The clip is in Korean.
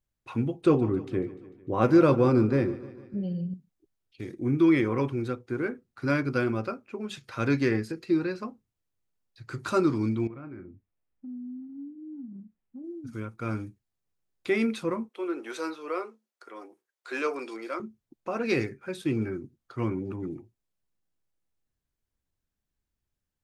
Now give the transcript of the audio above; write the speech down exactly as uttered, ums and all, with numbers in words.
반복적으로 이렇게 와드라고 하는데 네. 이렇게 운동의 여러 동작들을 그날 그날마다 조금씩 다르게 세팅을 해서 이제 극한으로 운동을 하는 음. 음. 그래서 약간 게임처럼 또는 유산소랑 그런 근력 운동이랑 빠르게 할 수 있는 그런 운동이에요.